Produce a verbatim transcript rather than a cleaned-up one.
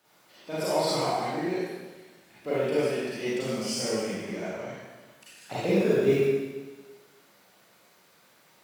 That's also how I read it, but it doesn't, it doesn't necessarily need to be that way. I think the big